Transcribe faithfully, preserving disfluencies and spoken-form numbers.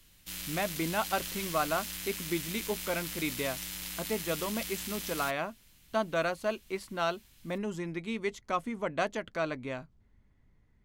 ਮੈਂ ਬਿਨਾਂ ਅਰਥਿੰਗ ਵਾਲਾ ਇੱਕ ਬਿਜਲੀ ਉਪਕਰਣ ਖ਼ਰੀਦਿਆ ਅਤੇ ਜਦੋਂ ਮੈਂ ਇਸ ਨੂੰ ਚਲਾਇਆ ਤਾਂ ਦਰਅਸਲ ਇਸ ਨਾਲ ਮੈਨੂੰ ਜ਼ਿੰਦਗੀ ਵਿੱਚ ਕਾਫ਼ੀ ਵੱਡਾ ਝਟਕਾ ਲੱਗਿਆ।